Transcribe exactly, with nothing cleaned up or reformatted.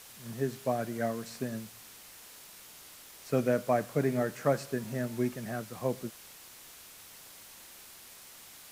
in his body our sin, so that by putting our trust in him, we can have the hope of